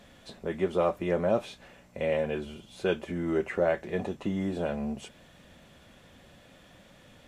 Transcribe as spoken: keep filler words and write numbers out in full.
that gives off E M Fs and is said to attract entities and